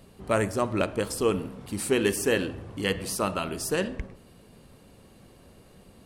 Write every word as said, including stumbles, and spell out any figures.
Par exemple, la personne qui fait le sel, il y a du sang dans le sel.